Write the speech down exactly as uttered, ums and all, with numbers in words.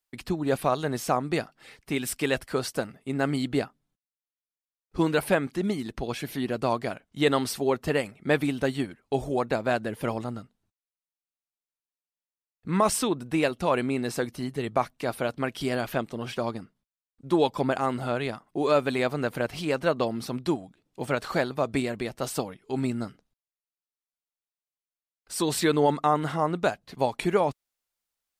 Victoriafallen i Zambia till Skelettkusten i Namibia. hundrafemtio mil på tjugofyra dagar genom svår terräng med vilda djur och hårda väderförhållanden. Massoud deltar i minneshögtider i Backa för att markera femtonårsdagen. Då kommer anhöriga och överlevande för att hedra dem som dog och för att själva bearbeta sorg och minnen. Socionom Ann Hanbert var kurator